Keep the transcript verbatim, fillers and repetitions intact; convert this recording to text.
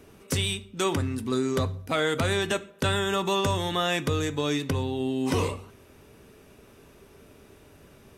See, the winds blew up her bow, up down, oh below my bully boys blow.